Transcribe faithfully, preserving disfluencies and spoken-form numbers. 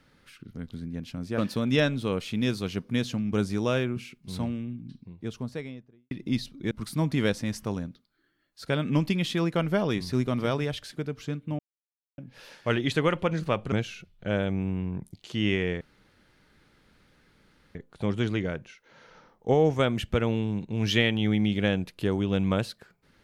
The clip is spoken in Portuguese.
os, os indianos são asiáticos, são indianos, ou chineses, ou japoneses, são brasileiros, uhum. são, uhum. eles conseguem atrair isso, porque se não tivessem esse talento, se calhar não tinha Silicon Valley. Uhum. Silicon Valley acho que cinquenta por cento não... Olha, isto agora pode-nos levar para... Um, que é... que estão os dois ligados. Ou vamos para um, um gênio imigrante que é o Elon Musk,